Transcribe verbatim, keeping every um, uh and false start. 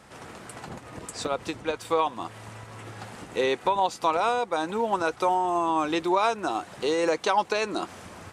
sur la petite plateforme. Et pendant ce temps-là, ben nous on attend les douanes et la quarantaine.